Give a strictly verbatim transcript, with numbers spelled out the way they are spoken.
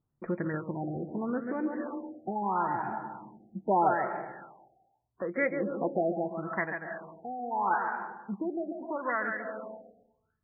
with American Animation on this one. Uh, but they didn't. That's why I was asking the credit. Uh, did make it before artists